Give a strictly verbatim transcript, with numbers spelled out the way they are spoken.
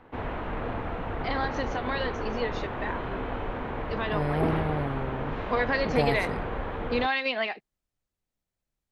Unless it's somewhere that's easy to ship back. If I don't oh, like it. Or if I could take gotcha. it in. You know what I mean? Like,